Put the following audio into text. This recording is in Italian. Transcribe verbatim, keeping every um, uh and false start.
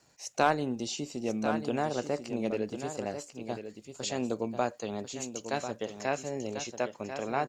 Stalin decise di abbandonare la tecnica della difesa elastica, facendo combattere i nazisti casa per casa nelle città controllate